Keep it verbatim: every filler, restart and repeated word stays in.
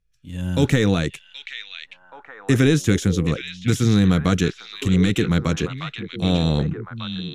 Yeah. Okay, like, if it is too expensive, like, this isn't in my budget. Can you make it my budget? Um.